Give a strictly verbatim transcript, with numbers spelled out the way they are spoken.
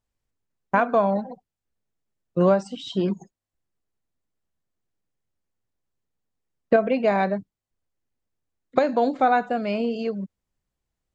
Tá bom, vou assistir. Muito obrigada. Foi bom falar também e